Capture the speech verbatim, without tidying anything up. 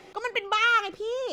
ก็มันเป็นบ้าไงพี่